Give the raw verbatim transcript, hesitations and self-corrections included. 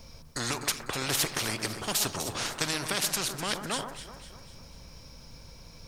looked politically impossible, then investors might not